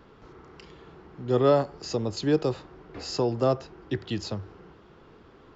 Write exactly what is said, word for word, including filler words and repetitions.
гора самоцветов солдат и птица